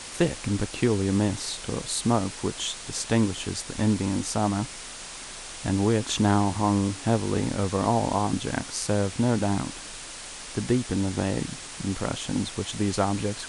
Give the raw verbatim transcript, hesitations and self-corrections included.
thick and peculiar mist or smoke which distinguishes the Indian summer, and which now hung heavily over all objects, served, no doubt, to deepen the vague impressions which these objects